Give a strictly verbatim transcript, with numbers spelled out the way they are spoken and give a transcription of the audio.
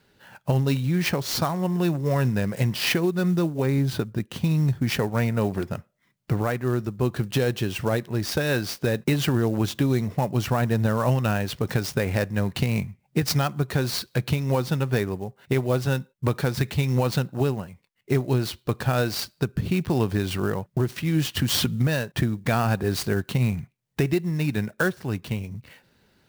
Only you shall solemnly warn them and show them the ways of the king who shall reign over them. The writer of the book of Judges rightly says that Israel was doing what was right in their own eyes because they had no king. It's not because a king wasn't available. It wasn't because a king wasn't willing. It was because the people of Israel refused to submit to God as their king. They didn't need an earthly king.